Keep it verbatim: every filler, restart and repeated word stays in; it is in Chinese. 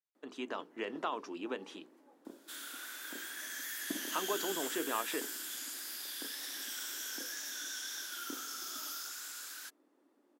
问题等人道主义问题。韩国总统室表示，